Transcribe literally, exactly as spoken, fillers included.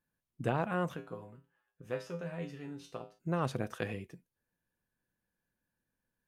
Daar aangekomen vestigde hij zich in een stad Nazareth geheten.